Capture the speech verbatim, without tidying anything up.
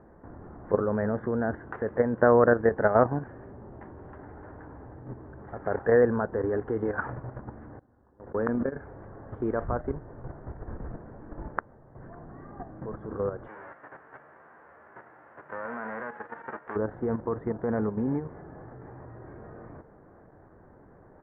por lo menos unas setenta horas de trabajo, aparte del material que lleva. Como pueden ver, gira fácil por su rodaje. De todas maneras, esta estructura es cien por ciento en aluminio.